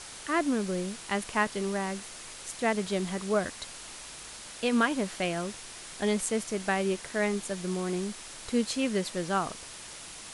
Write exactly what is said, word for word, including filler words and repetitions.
Admirably as Captain Ragg's stratagem had worked, it might have failed, unassisted by the occurrence of the morning, to achieve this result.